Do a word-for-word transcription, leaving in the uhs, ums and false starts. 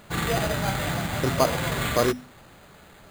tempat